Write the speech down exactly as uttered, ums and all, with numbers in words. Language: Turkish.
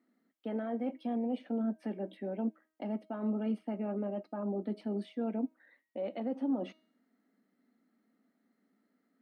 Genelde hep kendime şunu hatırlatıyorum. Evet ben burayı seviyorum, evet ben burada çalışıyorum. Eee, evet ama